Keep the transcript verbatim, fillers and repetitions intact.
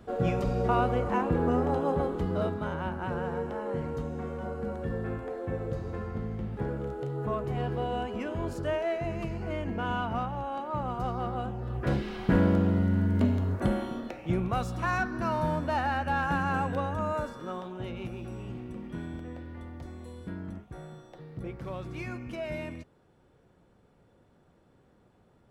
You are the apple of my eye. Forever you'll stay in my heart. You must have known that I was lonely, because you came to